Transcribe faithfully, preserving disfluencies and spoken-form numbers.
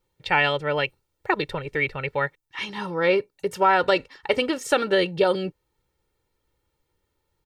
child. We're like probably twenty-three, twenty-four. I know, right? It's wild. Like, I think of some of the young